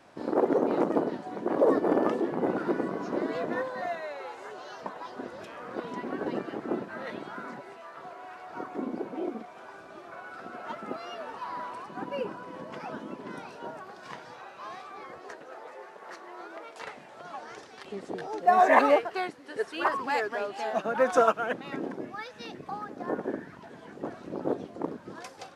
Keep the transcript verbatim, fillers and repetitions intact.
Oh, no, no. There's the seat's wet right there. Oh, that's all right.